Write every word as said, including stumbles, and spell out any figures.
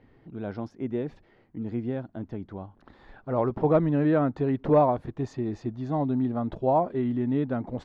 de l'agence E D F, Une rivière, un territoire. Alors le programme Une rivière, un territoire a fêté ses, ses dix ans en deux mille vingt-trois et il est né d'un constat